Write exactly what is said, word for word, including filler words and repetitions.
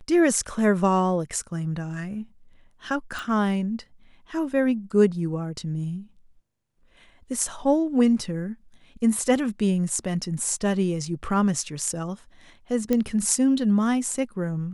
"Dearest Clerval," exclaimed I, "how kind, how very good you are to me. This whole winter, instead of being spent in study as you promised yourself, has been consumed in my sick room.